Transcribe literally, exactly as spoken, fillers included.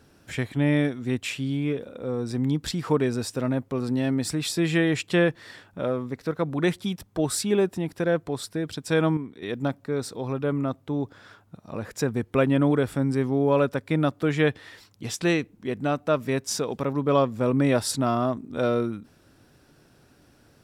Všechny větší zimní příchody ze strany Plzně. Myslíš si, že ještě Viktorka bude chtít posílit některé posty, přece jenom jednak s ohledem na tu lehce vypleněnou defenzivu, ale taky na to, že jestli jedna ta věc opravdu byla velmi jasná,